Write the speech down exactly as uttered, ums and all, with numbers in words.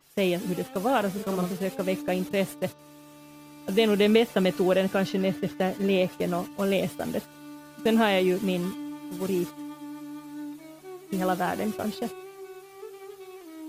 säga hur det ska vara, så kan man försöka väcka intresse. Det är nog den bästa metoden, kanske näst efter leken och, och läsandet. Sen har jag ju min favorit i hela världen kanske.